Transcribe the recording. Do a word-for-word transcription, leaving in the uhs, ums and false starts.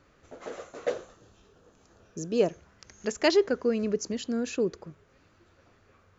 сбер расскажи какую нибудь смешную шутку